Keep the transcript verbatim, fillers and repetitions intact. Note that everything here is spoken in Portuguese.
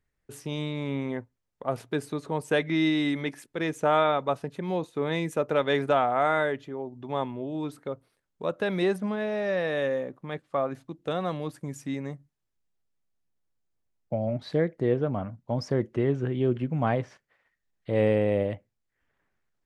Assim, as pessoas conseguem meio que expressar bastante emoções através da arte ou de uma música, ou até mesmo é, como é que fala, escutando a música em si, né? Com certeza, mano. Com certeza. E eu digo mais.